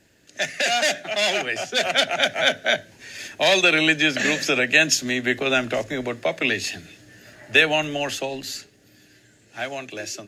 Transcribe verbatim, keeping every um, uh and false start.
Always. All the religious groups are against me because I'm talking about population. They want more souls, I want less.